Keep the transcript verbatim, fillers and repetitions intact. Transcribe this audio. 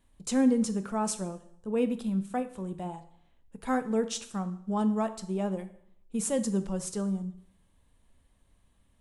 It turned into the crossroad. The way became frightfully bad. The cart lurched from one rut to the other. He said to the postilion,